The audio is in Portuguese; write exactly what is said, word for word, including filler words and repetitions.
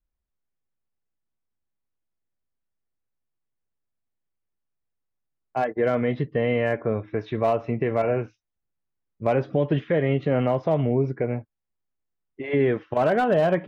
Ah, geralmente tem, é, com o festival assim tem várias, vários pontos diferentes, né? Não só música, né? E fora a galera